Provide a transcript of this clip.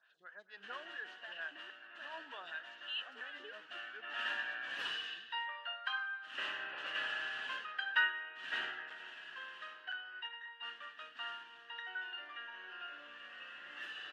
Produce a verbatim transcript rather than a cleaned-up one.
Have you noticed that so much, so many of the biblical